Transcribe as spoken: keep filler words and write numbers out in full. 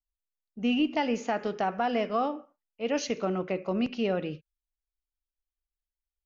Digitalizatuta balego, erosiko nuke komiki hori.